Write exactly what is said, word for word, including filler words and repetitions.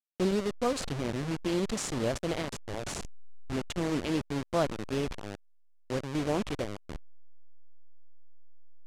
When we were close to him, he came to see us and asked us, in a tone anything but engaging, whether we wanted anything.